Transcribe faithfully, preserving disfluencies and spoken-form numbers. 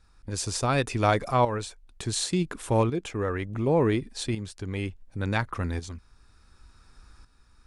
In a society like ours, to seek for literary glory seems to me an anachronism.